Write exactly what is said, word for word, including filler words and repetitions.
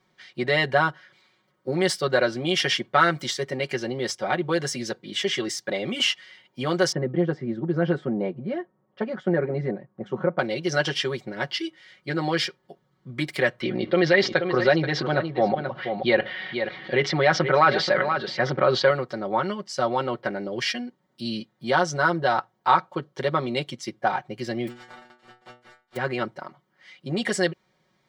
Ideja je da umjesto da razmišljaš i pamtiš sve te neke zanimljive stvari, bolje da si ih zapišeš ili spremiš i onda se ne brineš da se ih izgubi, znaš da su negdje, čak i ako su neorganizirane, nek su hrpa negdje, znači da će uvijek naći i onda možeš biti kreativni. I to mi zaista to mi kroz zadnjih deset godina pomoglo. Jer, jer, recimo, ja sam prelazio ja Evernote. Ja sam prelazio s Evernote na OneNote, sa OneNote na Notion i ja znam da ako treba mi neki citat, neki zanimljiv, ja ga imam tamo. I nikad se ne